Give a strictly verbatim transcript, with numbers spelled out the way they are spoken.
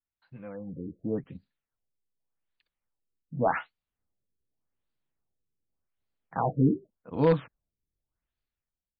Noventa y siete. Ya. ¿Ah, sí? Uf,